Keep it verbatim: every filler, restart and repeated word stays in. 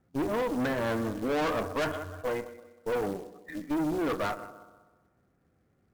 The old man wore a breastplate robe, and he knew about it.